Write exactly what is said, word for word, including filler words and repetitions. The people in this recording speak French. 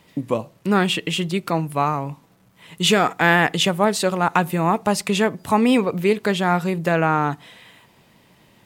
Ou pas? Non, je, je dis qu'on vole. Je, euh, je vole sur l'avion parce que la première ville que j'arrive de la...